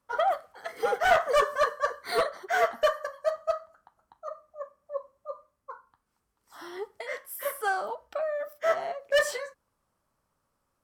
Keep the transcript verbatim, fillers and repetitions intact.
It's so perfect.